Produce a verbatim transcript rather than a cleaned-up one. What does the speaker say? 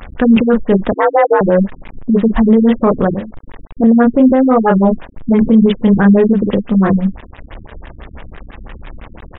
from Joseph the elder was appended a short letter, announcing their arrival and condition under the British line.